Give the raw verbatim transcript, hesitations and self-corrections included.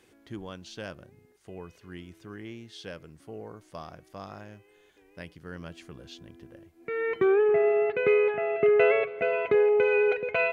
two one seven, four three three, seven four five five. Thank you very much for listening today.